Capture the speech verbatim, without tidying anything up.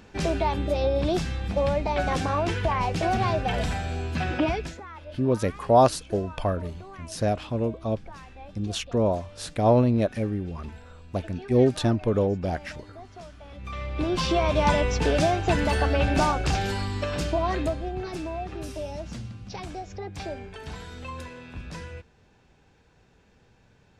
to temporarily hold an amount prior to arrival. Guests are He was a cross old party and sat huddled up in the straw, scowling at everyone like an ill-tempered old bachelor. Please share your experience in the comment box. For booking or more details, check description.